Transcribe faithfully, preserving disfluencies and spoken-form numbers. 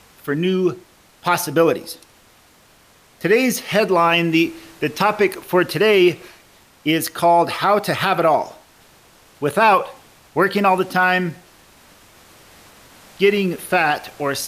for new possibilities. Today's headline, the, the topic for today is called How to Have It All Without Working All the Time, Getting Fat, or